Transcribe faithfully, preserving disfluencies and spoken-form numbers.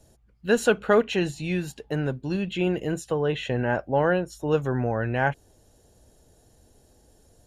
This approach is used in the Blue Gene installation at Lawrence Livermore National Laboratory.